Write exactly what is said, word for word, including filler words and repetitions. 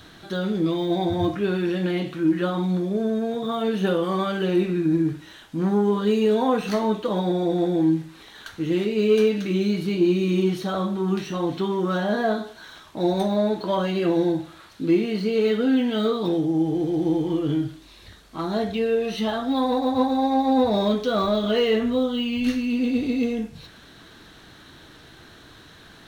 Maintenant que je n'ai plus d'amour, je l'ai vu mourir en chantant. J'ai baisé sa bouche entrouverte en croyant baiser une rose. Adieu charmante rêverie.